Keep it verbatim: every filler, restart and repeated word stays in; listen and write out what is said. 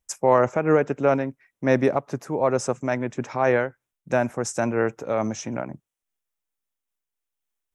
for federated learning maybe up to two orders of magnitude higher than for standard uh, machine learning.